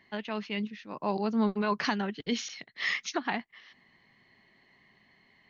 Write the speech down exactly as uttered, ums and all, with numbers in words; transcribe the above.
的照片，就说哦，我怎么没有看到这些，就还